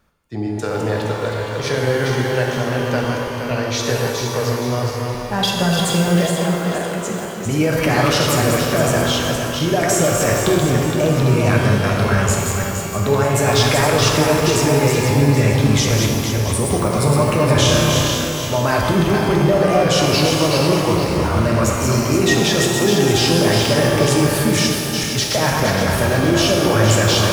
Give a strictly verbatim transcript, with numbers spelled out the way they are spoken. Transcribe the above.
Ti mit mértetek? És erre rövid reklámenten rá is térhetünk azonnal. Társadalmi célra következik. Miért káros a cigarettázás? Világszerte több mint egy milliárd ember dohányzik. A dohányzás káros következményeit mindenki ismeri, az okokat azonban kevesen. Ma már tudjuk, hogy nem elsősorban a nikotin, hanem az égés és az ölés során keletkező füst és kátrányra felelős a dohányzásnak.